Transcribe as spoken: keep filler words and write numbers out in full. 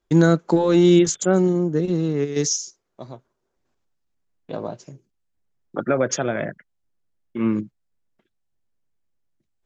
न कोई संदेश। आहा, क्या बात है। मतलब अच्छा लगा यार। हम्म।